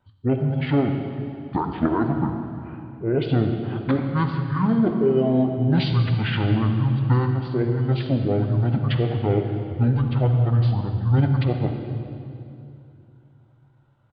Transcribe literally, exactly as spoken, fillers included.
Welcome to the show. Thanks for having me. Also, well, if you are listening to the show and you've been following us for a while, you know that we talk about building time and money freedom. You know that we talk about